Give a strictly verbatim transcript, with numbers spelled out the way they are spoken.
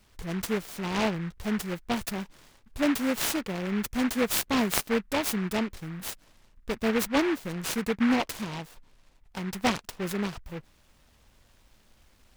Plenty of flour and plenty of butter, plenty of sugar and plenty of spice for a dozen dumplings, but there was one thing she did not have, and that was an apple.